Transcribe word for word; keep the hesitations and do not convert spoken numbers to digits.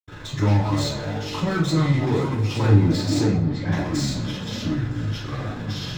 Draws. Cards on wood. Flames sings X.